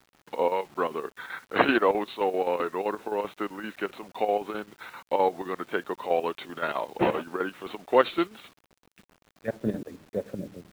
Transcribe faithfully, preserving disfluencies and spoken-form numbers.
uh, brother. You know, so uh, in order for us to at least get some calls in, uh, we're going to take a call or two now. Uh, are you ready for some questions? Definitely, definitely.